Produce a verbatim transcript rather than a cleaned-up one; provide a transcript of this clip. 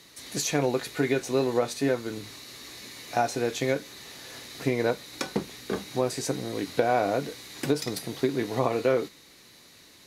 This channel looks pretty good. It's a little rusty. I've been acid etching it, cleaning it up. If you want to see something really bad, this one's completely rotted out.